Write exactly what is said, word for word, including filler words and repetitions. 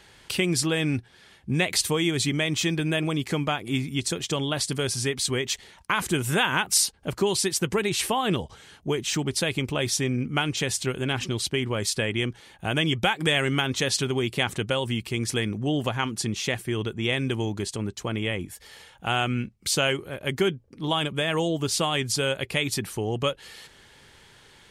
Kings Lynn next for you, as you mentioned, and then when you come back, you, you touched on Leicester versus Ipswich. After that, of course, it's the British final, which will be taking place in Manchester at the National Speedway Stadium. And then you're back there in Manchester the week after, Bellevue, Kings Lynn, Wolverhampton, Sheffield at the end of August on the twenty-eighth. Um, so a good lineup there. All the sides are, are catered for, but